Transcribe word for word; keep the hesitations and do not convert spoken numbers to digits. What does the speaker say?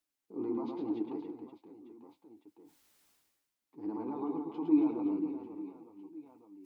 Eu leio bastante até. Ainda mais agora que eu sou obrigado a ler.